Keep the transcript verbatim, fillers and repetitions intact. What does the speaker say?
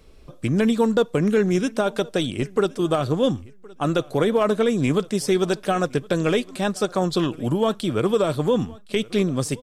பின்னணி கொண்ட பெண்கள் மீது தாக்கத்தை ஏற்படுத்துவதாகவும் அந்த குறைபாடுகளை நிவர்த்தி செய்வதற்கான திட்டங்களை கேன்சர் கவுன்சில் உருவாக்கி வருவதாகவும் கெய்ட்லின் வசிக்